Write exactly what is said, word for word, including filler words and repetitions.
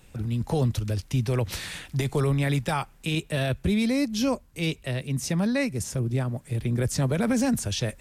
ad un incontro dal titolo Decolonialità e eh, privilegio, e eh, insieme a lei, che salutiamo e ringraziamo per la presenza, c'è